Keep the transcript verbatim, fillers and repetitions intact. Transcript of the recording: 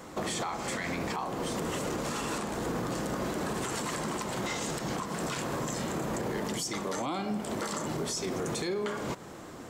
Shock training collars. Receiver one, receiver two.